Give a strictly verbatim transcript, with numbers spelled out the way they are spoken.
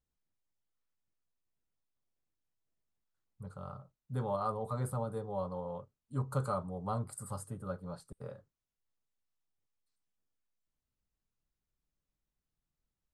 なんか、でも、あの、おかげさまでもう、あの、よっかかんもう満喫させていただきまして、